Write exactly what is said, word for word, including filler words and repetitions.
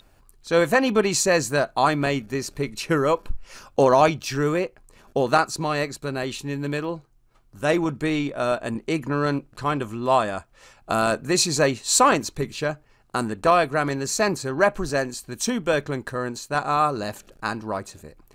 So if anybody says that I made this picture up, or I drew it, or that's my explanation in the middle, they would be uh, an ignorant kind of liar. Uh, this is a science picture, and the diagram in the center represents the two Birkeland currents that are left and right of it.